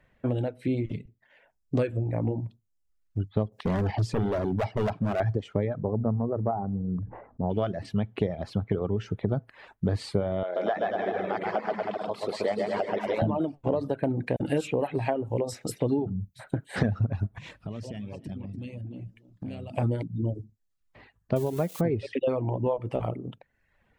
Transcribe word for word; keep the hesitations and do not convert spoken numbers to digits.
من هناك في دايفنج عموما. بالظبط، يعني بحس ال- البحر الأحمر أهدى شوية، بغض النظر بقى عن موضوع الأسماك، أسماك القروش وكده. بس آه، لا لا لا، بيبقى معاك حد حد متخصص يعني يا حرفيا. معلم خلاص، ده كان كان قرش وراح لحاله، خلاص اصطادوه. خلاص يعني بقت أمان. مية مية. لا لا، امان امان. طب والله كويس. كده الموضوع بتاع